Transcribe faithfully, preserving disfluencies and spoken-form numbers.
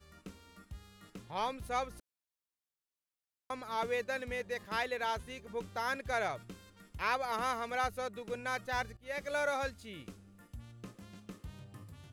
हम सब हम आवेदन में देखायल राशिक भुगतान करब। आब अहाँ हमरा सँ दुगुना चार्ज किएक लऽ रहल छी?